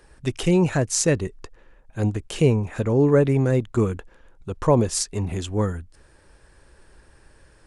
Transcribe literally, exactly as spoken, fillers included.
The king had said it, and the king had already made good the promise in his word.